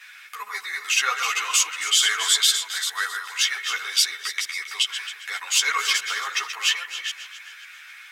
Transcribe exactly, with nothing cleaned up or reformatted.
Promedio industrial Dow Jones subió cero coma sesenta y nueve por ciento, el ese y pe quinientos ganó cero coma ochenta y ocho por ciento.